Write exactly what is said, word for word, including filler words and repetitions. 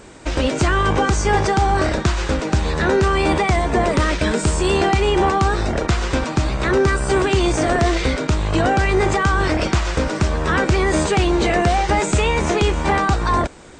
Reach out past your door. I know you're there, but I can't see you anymore. And that's the reason you're in the dark. I've been a stranger ever since we fell off.